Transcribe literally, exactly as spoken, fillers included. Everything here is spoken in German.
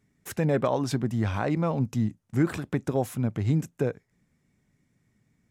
dann eben alles über die Heime und die wirklich betroffenen Behinderten